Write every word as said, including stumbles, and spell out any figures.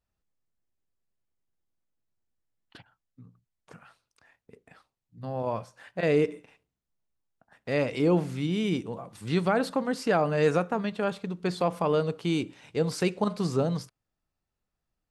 Nossa. É, É, eu vi, vi vários comercial, né? Exatamente, eu acho que do pessoal falando que eu não sei quantos anos